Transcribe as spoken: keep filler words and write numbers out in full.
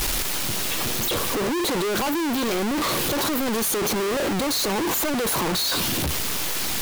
Route de Ravennes-Vilaine, quatre-vingt-dix-sept mille deux cents Fort-de-France.